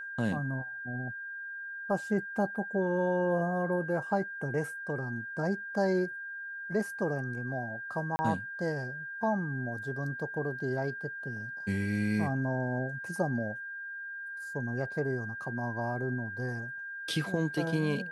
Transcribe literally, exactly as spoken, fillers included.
はい。あの、私行ったところで入ったレストラン、大体レストランにも構はい。って、パンも自分のところで焼いてて、あええ、の、ピザもその焼けるような窯があるので、基本大体、的に